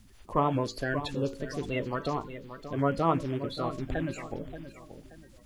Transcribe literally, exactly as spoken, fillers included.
Cromwell's turn to look fixedly at Mordaunt, and Mordaunt to make himself impenetrable.